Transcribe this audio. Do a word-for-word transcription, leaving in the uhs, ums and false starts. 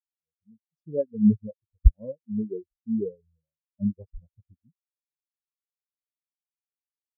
festival d'animation contemporain, mais il y a aussi euh, un anniversaire stratégique.